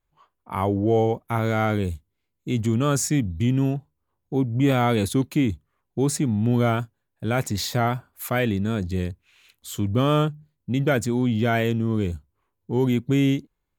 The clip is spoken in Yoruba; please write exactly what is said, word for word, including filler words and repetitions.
àwọ̀ ara rẹ̀. Ejò náà sì bínú, ó gbé ara rẹ̀ sókè, ó sì múra láti ṣá fáìlì náà jẹ. Ṣùgbọ́n nígbà tí ó ya ẹnu rẹ̀, ó rí pé